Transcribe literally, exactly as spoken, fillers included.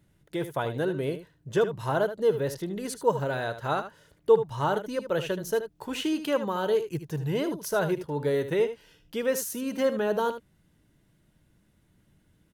के फ़ाइनल में जब भारत ने वेस्टइंडीज़ को हराया था तो भारतीय प्रशंसक खुशी के मारे इतने उत्साहित हो गए थे कि वे सीधे मैदान